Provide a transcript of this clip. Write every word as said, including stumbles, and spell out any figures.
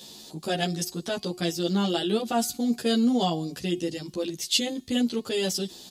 cu care am discutat ocazional la Leova spun că nu au încredere în politicieni pentru că îi asociază